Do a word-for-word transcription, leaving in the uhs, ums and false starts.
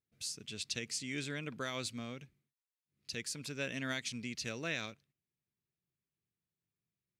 that just takes the user into browse mode, takes them to that interaction detail layout,